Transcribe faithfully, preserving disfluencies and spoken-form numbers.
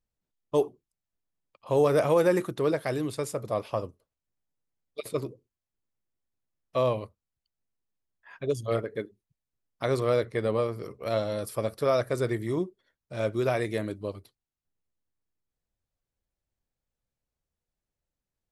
هو هو ده هو ده اللي كنت بقول لك عليه، المسلسل بتاع الحرب. مسلسل- اه، حاجه صغيره كده، حاجه صغيره كده برضه. آه، اتفرجت له على كذا ريفيو. آه، بيقول عليه جامد برضه.